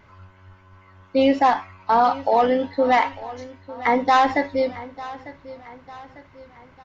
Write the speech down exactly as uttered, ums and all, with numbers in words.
These are all incorrect and are simply